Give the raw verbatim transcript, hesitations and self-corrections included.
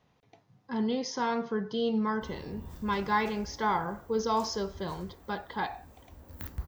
A new song for Dean Martin, "My Guiding Star", was also filmed, but cut.